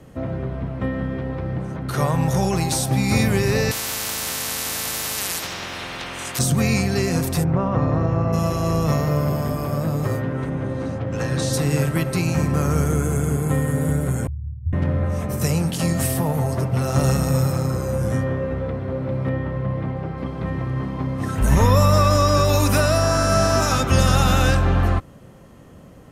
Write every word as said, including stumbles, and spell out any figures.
Come, Holy Spirit, as we lift him up. Blessed Redeemer, thank you for the blood. Oh, the blood